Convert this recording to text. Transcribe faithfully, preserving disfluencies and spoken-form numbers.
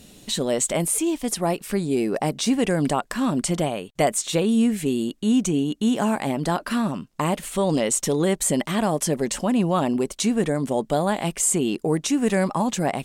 Specialist and see if it's right for you at Juvederm dot com today. That's J U V E D E R M dot com. Add fullness to lips in adults over twenty-one with Juvederm Volbella X C or Juvederm Ultra X